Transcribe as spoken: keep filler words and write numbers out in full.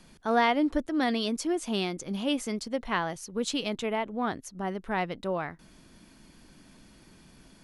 Aladdin put the money into his hand and hastened to the palace, which he entered at once by the private door.